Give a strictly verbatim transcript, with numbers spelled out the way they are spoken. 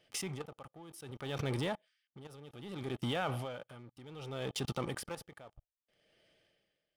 Такси где-то паркуется непонятно где. Мне звонит водитель, говорит, я в... Тебе нужно что-то там экспресс-пикап.